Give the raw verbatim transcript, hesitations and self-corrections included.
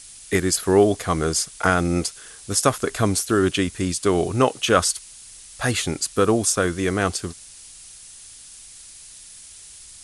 it is for all comers, and the stuff that comes through a G P's door, not just patients, but also the amount of